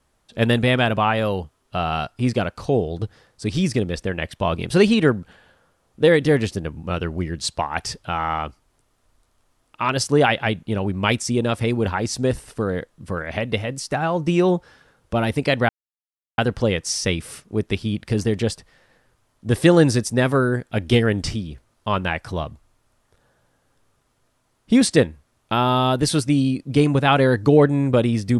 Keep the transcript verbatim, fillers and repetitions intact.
And then Bam Adebayo, uh, he's got a cold, so he's going to miss their next ball game. So the Heat are they're they're just in another weird spot. Uh, honestly, I, I you know we might see enough Haywood Highsmith for for a head to head style deal, but I think I'd rather play it safe with the Heat because they're just the fill-ins. It's never a guarantee on that club. Houston. Uh, this was the game without Eric Gordon, but he's due